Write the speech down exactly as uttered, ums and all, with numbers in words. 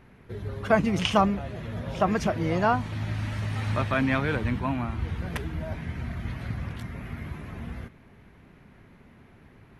佢要滲滲乜柒嘢啦？快快瞄起嚟正光嘛！